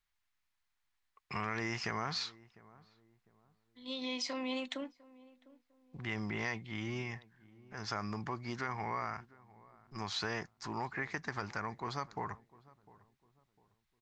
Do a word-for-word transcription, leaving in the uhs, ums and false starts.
Hola, Lidis, ¿qué más? Y Jason, bien, ¿y tú? Bien, bien, aquí pensando un poquito en joda. No sé, ¿tú no crees que te faltaron cosas por,